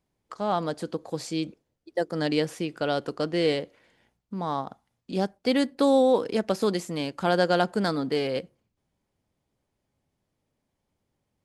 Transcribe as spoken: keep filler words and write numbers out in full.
か、まあ、ちょっと腰痛くなりやすいからとかで、まあ、やってると、やっぱそうですね、体が楽なので、